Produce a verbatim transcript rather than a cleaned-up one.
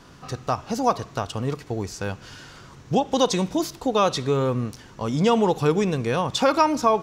됐다, 해소가 됐다. 저는 이렇게 보고 있어요. 무엇보다 지금 포스코가 지금 어, 이념으로 걸고 있는 게요. 철강 사업